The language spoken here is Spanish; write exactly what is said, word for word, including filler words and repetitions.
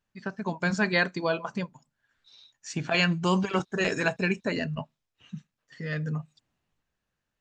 quizás te compensa quedarte igual más tiempo. Si fallan dos de los tres, de las tres listas, ya no. Definitivamente no.